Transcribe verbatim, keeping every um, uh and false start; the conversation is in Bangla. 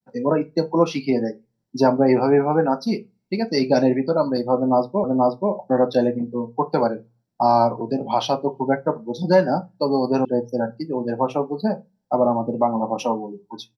ওরা স্টেপ গুলো শিখিয়ে দেয় যে আমরা এইভাবে এইভাবে নাচি, ঠিক আছে, এই গানের ভিতরে আমরা এইভাবে নাচবো নাচবো আপনারা চাইলে কিন্তু করতে পারেন। আর ওদের ভাষা তো খুব একটা বোঝা যায় না, তবে ওদের টাইপের আর কি, যে ওদের ভাষাও বোঝে আবার আমাদের বাংলা ভাষাও বলে বুঝে।